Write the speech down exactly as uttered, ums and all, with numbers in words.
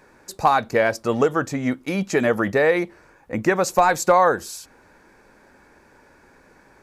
This podcast delivered to you each and every day, and give us five stars.